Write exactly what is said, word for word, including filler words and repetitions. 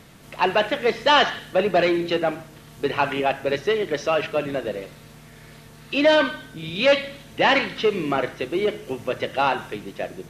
البته قصه است، ولی برای اینکه آدم به حقیقت برسه این قصه اشکالی نداره. اینم یک دری که مرتبه قوت قلب پیدا کرده بود.